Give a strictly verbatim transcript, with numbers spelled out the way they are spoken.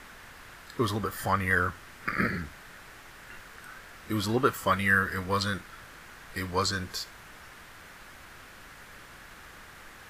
it was a little bit funnier. It was a little bit funnier. It wasn't, it wasn't,